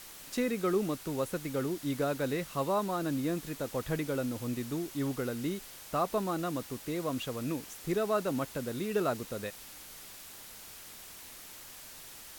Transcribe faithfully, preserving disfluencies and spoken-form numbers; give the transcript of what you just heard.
ಕಚೇರಿಗಳು ಮತ್ತು ವಸತಿಗಳು ಈಗಾಗಲೇ ಹವಾಮಾನ ನಿಯಂತ್ರಿತ ಕೊಠಡಿಗಳನ್ನು ಹೊಂದಿದ್ದು, ಇವುಗಳಲ್ಲಿ ತಾಪಮಾನ ಮತ್ತು ತೇವಾಂಶವನ್ನು ಸ್ಥಿರವಾದ ಮಟ್ಟದಲ್ಲಿ ಇಡಲಾಗುತ್ತದೆ.